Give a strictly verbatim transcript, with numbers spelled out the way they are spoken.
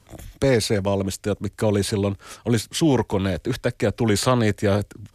P C-valmistajat, mitkä oli silloin, oli suurkoneet. Yhtäkkiä tuli Sanit ja